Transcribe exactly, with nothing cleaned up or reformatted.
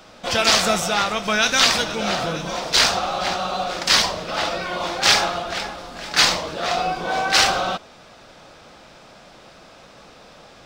کرم از زهرا باید هم تکون میکنه.